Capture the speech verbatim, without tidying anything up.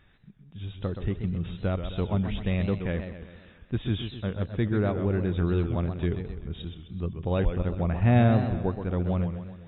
just start taking those steps. So understand, okay, this is, I, I figured out what it is I really want to do. This is the, the life that I want to have, the work that I want to